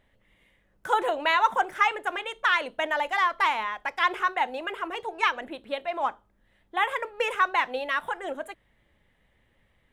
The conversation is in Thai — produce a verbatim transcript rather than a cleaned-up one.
คือถึงแม้ว่าคนไข้มันจะไม่ได้ตายหรือเป็นอะไรก็แล้วแต่แต่การทำแบบนี้มันทำให้ทุกอย่างมันผิดเพี้ยนไปหมดแล้วถ้าบีทำแบบนี้นะคนอื่นเขาจะ